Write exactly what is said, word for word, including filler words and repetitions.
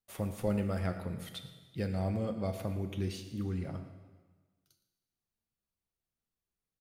von vornehmer Herkunft. Ihr Name war vermutlich Julia.